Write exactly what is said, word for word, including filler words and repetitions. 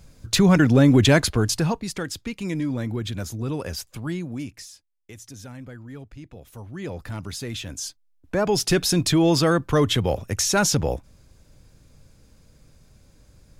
two hundred language experts to help you start speaking a new language in as little as three weeks. It's designed by real people for real conversations. Babbel's tips and tools are approachable, accessible,